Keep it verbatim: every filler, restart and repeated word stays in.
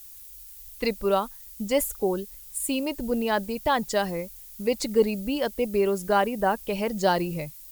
ਤ੍ਰਿਪੁਰਾ, ਜਿਸ ਕੋਲ ਸੀਮਿਤ ਬੁਨਿਆਦੀ ਢਾਂਚਾ ਹੈ, ਵਿੱਚ ਗ਼ਰੀਬੀ ਅਤੇ ਬੇਰੁਜ਼ਗਾਰੀ ਦਾ ਕਹਿਰ ਜਾਰੀ ਹੈ।